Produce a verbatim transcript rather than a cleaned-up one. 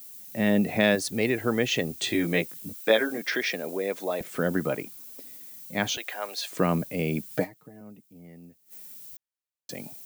and has made it her mission to make better nutrition a way of life for everybody. Ashley comes from a background in